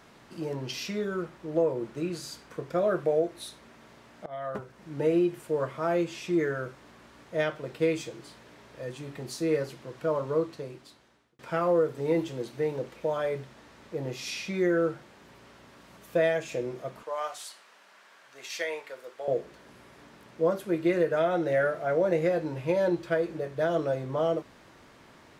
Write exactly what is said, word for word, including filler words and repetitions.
in shear load. These propeller bolts are made for high shear applications. As you can see, as the propeller rotates, the power of the engine is being applied in a shear fashion across the shank of the bolt. Once we get it on there, I went ahead and hand tightened it down. Now you mount